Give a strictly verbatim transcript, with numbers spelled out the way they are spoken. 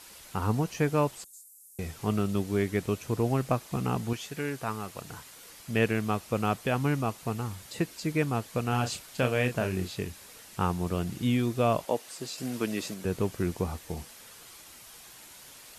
아무 죄가 없으시기에 어느 누구에게도 조롱을 받거나 무시를 당하거나 매를 맞거나 뺨을 맞거나 채찍에 맞거나 십자가에 달리실 아무런 이유가 없으신 분이신데도 불구하고